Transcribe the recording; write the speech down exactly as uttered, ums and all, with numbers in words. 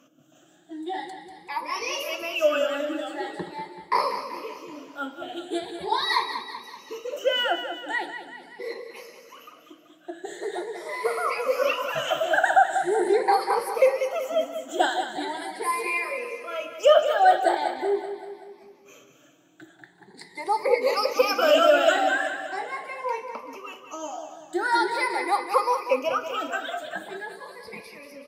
I'm done. Okay. One, two, three. You know how scary this is? John, do you want to try it? Like, you do it then. Get over here, get on camera. Do it. I'm not, I'm not gonna like do it all. Do it on camera. No, come over here, get on camera. I'm gonna take a finger.